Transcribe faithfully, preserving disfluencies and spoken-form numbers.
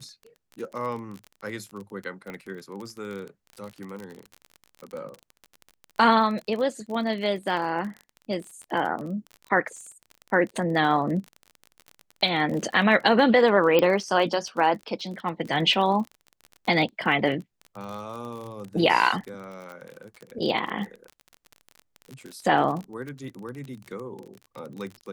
Yeah, um, I guess real quick, I'm kind of curious. What was the documentary about? Um, it was one of his uh his um Parks Parts Unknown, and I'm a I'm a bit of a reader, so I just read Kitchen Confidential, and it kind of Oh, this yeah guy. Okay, yeah. yeah. Interesting. So Where did he Where did he go? Uh, like, like